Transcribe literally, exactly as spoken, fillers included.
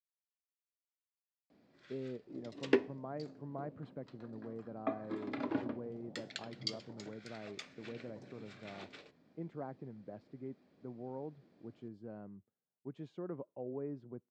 It, you know, from, from my from my perspective, in the way that I the way that I grew up, and the way that I the way that I sort of uh, interact and investigate the world, which is um, which is sort of always with